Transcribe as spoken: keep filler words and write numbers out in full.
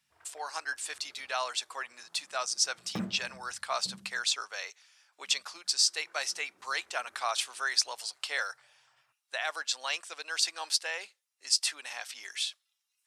four hundred fifty-two dollars according to the two thousand seventeen Genworth Cost of Care Survey, which includes a state-by-state breakdown of costs for various levels of care. The average length of a nursing home stay is two and a half years.